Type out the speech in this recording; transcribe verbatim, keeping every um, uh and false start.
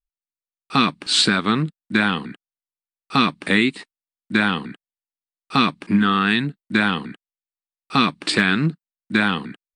Up seven, down. Up eight, down. Up nine, down. Up ten, down.